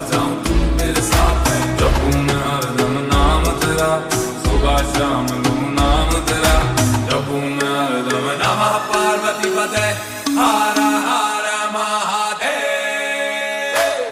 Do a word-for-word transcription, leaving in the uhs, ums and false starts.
मेरे साथ है जपूं मैं हरदम नाम तेरा, सुबह शाम लूं नाम तेरा, जपूं मैं हरदम नमः पार्वती पते हर हर